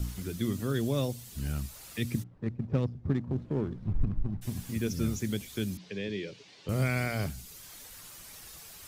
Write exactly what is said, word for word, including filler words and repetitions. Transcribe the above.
that do it very well. Yeah. It can it can tell some pretty cool stories. He just yeah. doesn't seem interested in, in any of it. Ah.